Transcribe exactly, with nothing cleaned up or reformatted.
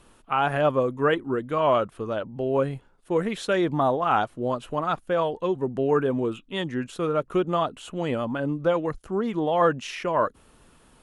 I have a great regard for that boy, for he saved my life once when I fell overboard and was injured so that I could not swim, and there were three large sharks